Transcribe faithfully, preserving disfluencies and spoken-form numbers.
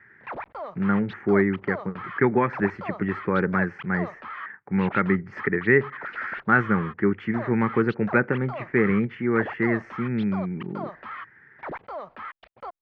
não foi o que aconteceu. Porque eu gosto desse tipo de história, mais, mais como eu acabei de descrever. Mas não, o que eu tive foi uma coisa completamente diferente e eu achei assim...